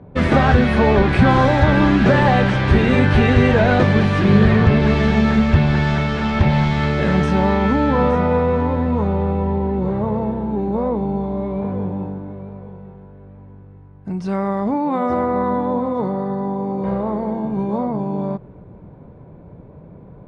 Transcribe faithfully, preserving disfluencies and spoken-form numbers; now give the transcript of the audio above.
Fighting for a comeback, pick it up with you. And oh, and oh.